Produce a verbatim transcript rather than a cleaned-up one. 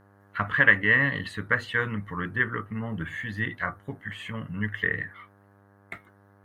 Après la guerre, il se passionne pour le développement de fusées à propulsion nucléaire.